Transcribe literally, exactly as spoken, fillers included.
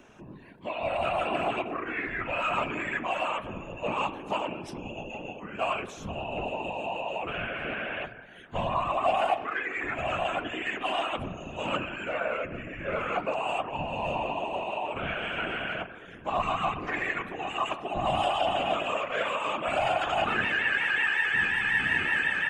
Prima, prima tua, fanciulla al sole, apri l'anima tua alle mie parole, apri il tuo cuore a me.